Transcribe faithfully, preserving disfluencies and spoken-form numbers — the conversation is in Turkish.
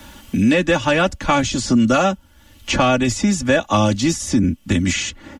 ne de hayat karşısında çaresiz ve acizsin demiş